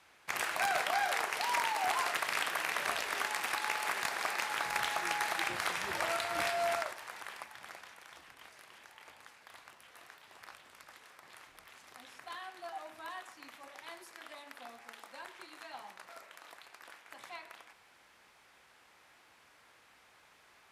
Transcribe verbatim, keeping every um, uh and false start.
Voor de Amsterdam Vocals. Dank jullie wel. Te gek.